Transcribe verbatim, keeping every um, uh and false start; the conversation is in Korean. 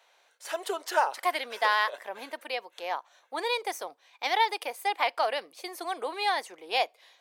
삼촌차 축하드립니다. 그럼 힌트풀이 해볼게요. 오늘 힌트송 에메랄드 캐슬 발걸음, 신승훈 로미오와 줄리엣,